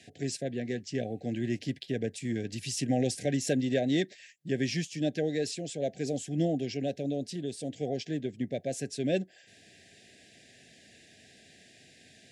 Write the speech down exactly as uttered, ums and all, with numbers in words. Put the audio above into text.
Reprise, Fabien Galtier a reconduit l'équipe qui a battu difficilement l'Australie samedi dernier. Il y avait juste une interrogation sur la présence ou non de Jonathan Danty, le centre rochelais devenu papa cette semaine.